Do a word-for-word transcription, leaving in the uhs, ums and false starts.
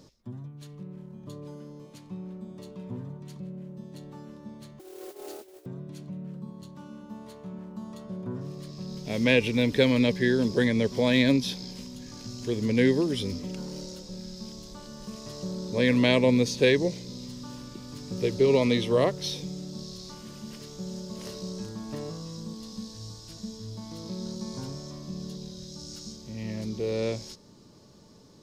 I imagine them coming up here and bringing their plans for the maneuvers and laying them out on this table that they built on these rocks. And uh,